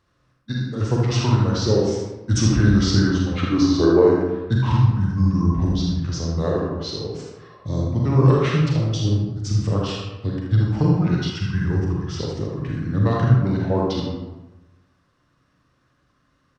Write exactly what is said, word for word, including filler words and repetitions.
If I'm just hurting myself, it's okay to say as much of this as I like. It couldn't be rude or opposing because I'm mad at myself. Uh, but there are actually times when it's in fact like inappropriate to be overly self-deprecating, and that can be really hard to